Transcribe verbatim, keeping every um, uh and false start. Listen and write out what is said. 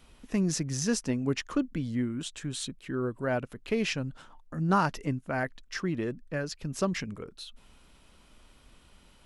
things existing which could be used to secure gratification are not, in fact, treated as consumption goods.